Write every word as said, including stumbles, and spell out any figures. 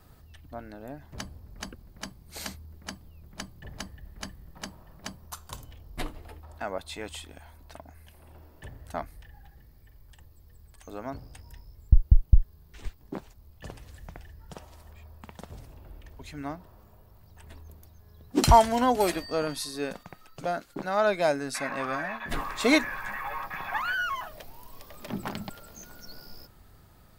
Lan nereye? Ha, bahçeyi açılıyor. Tamam. Tamam. O zaman bu kim lan? Amına koyduklarım size. Ben ne ara geldin sen eve? Çekil.